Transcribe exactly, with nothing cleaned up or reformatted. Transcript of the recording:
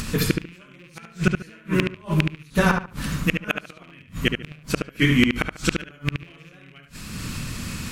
If yeah, yeah, that's what I mean. Yeah. So if you, you pass to